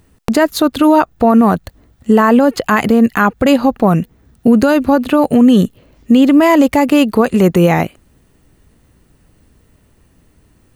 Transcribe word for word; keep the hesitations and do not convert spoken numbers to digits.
ᱚᱡᱟᱛᱥᱚᱛᱨᱩᱣᱟᱜ ᱯᱚᱱᱚᱛ ᱞᱟᱞᱚᱪ ᱟᱡᱨᱮᱱ ᱟᱯᱲᱮ ᱦᱚᱯᱚᱱ ᱩᱫᱚᱭᱵᱷᱚᱫᱨᱚ ᱩᱱᱤ ᱱᱤᱨᱢᱟᱭᱟ ᱞᱮᱠᱟᱜᱮᱭ ᱜᱚᱡ ᱞᱮᱫᱮᱭᱟᱭ ᱾